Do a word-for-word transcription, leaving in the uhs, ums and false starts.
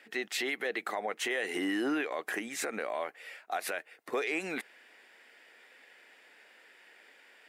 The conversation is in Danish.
det til, hvad det kommer til at hedde, og kriserne, og altså på engelsk